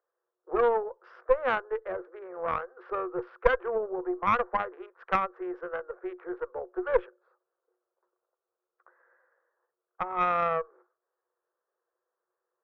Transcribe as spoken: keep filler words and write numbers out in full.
will stand as being run, so the schedule will be modified heats, conce's, and then the features in both divisions. Um,